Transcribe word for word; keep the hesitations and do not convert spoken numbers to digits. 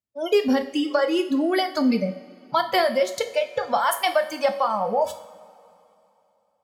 ಉಂಡಿ ಭರ್ತಿ ಬರೀ ಧೂಳೆ ತುಂಬಿದೆ, ಮತ್ತೆ ಅದೆಷ್ಟು ಕೆಟ್ಟು ವಾಸನೆ ಬರ್ತಿದ್ಯಪ್ಪ. ಓಹ್,